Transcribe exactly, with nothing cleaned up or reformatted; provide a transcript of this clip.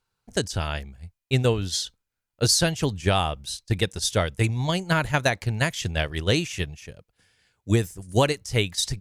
at the time in those essential jobs to get the start, they might not have that connection, that relationship with what it takes to